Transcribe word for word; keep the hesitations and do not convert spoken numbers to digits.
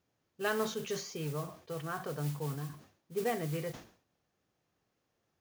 L'anno successivo, tornato ad Ancona, divenne direttore